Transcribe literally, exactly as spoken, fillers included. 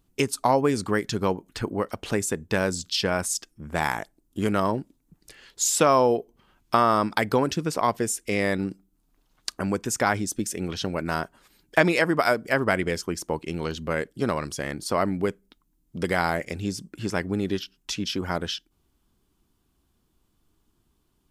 it's always great to go to a place that does just that, you know? So um, I go into this office and I'm with this guy. He speaks English and whatnot. I mean, everybody everybody basically spoke English, but you know what I'm saying. So I'm with the guy and he's he's like, we need to teach you how to... Sh-